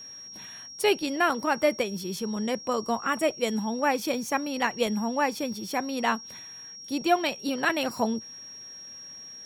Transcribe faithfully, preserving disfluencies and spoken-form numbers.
最近咱有看在电视新闻咧报讲，啊，这远红外线啥物啦？远红外线是啥物啦？其中呢，因为咱的红